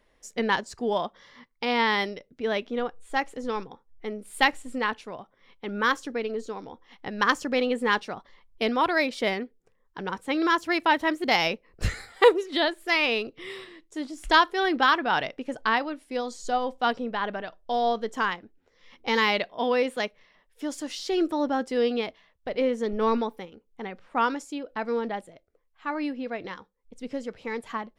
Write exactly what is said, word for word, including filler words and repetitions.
in that school and be like, you know what, sex is normal and sex is natural and masturbating is normal and masturbating is natural in moderation. I'm not saying to masturbate five times a day. I'm just saying to just stop feeling bad about it, because I would feel so fucking bad about it all the time. And I'd always like feel so shameful about doing it, but it is a normal thing. And I promise you, everyone does it. How are you here right now? It's because your parents had